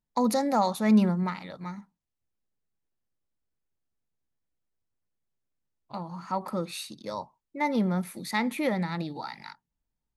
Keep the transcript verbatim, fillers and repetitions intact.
哦，真的哦，所以你们买了吗？哦，好可惜哦。那你们釜山去了哪里玩啊？